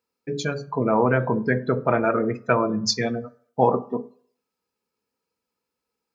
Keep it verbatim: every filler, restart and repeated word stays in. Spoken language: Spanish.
Fechas colabora con textos para la revista valenciana "Orto".